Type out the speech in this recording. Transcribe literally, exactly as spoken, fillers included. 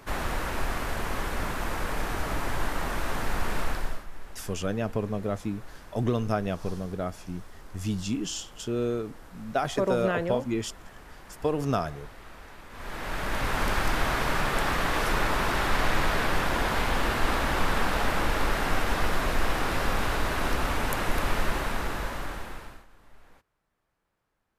tworzenia pornografii, oglądania pornografii widzisz? Czy da się tę opowieść w porównaniu?